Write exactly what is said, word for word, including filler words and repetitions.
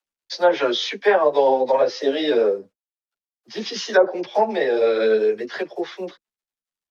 Personnage super hein, dans, dans la série, euh, difficile à comprendre, mais, euh, mais très profond.